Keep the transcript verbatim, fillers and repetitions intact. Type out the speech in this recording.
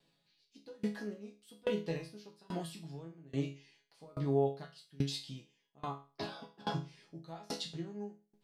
И той вика, нали, супер интересно, защото само може да си говорим, нали, какво е било, как исторически. А, оказва се, че примерно